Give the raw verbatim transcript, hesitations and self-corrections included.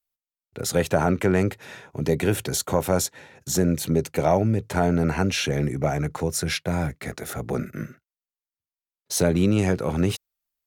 Das rechte Handgelenk und der Griff des Koffers sind mit graumetallenen Handschellen über eine kurze Stahlkette verbunden. Salini hält auch nicht